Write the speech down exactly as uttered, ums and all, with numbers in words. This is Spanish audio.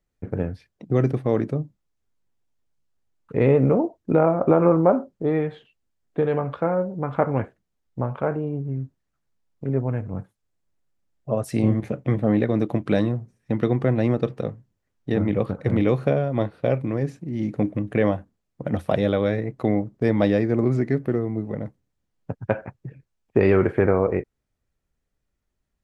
preferencia. ¿Y cuál es tu favorito? Eh, no, la, la normal es, tiene manjar, manjar nuez. Manjar y, y le pones nuez. Oh, sí, en mi, fa- en mi familia cuando es cumpleaños siempre compran la misma torta. Y es Ah, mil hoja, es mil hoja, manjar, nuez y con, con crema. Bueno, falla la weá, es como te desmayáis de lo dulce que es, pero es muy buena. sí, yo prefiero eh,